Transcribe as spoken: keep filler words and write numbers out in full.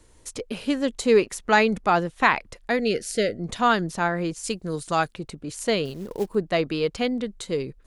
hitherto explained by the fact only at certain times are his signals likely to be seen, or could they be attended to?